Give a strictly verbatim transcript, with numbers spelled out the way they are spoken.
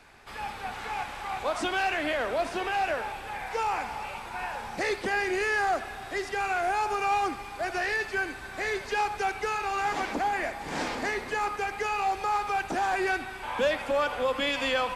What's the matter here? What's the matter? God! He came here, he's got a helmet on, and the engine, he jumped the gun on our battalion. He jumped the gun on my battalion. Bigfoot will be the